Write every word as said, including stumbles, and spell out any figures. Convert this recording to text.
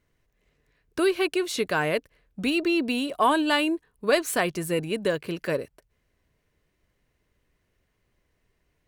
تُہۍ ہیٚکِو شِکایت B B be on line web سائٹہِ ذٔریعہٕ دٲخل کٔرِتھ۔